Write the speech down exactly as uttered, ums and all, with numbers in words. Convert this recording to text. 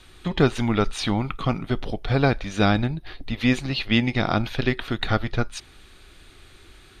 Laut der Simulation konnten wir Propeller designen, die wesentlich weniger anfällig für Kavitation sind.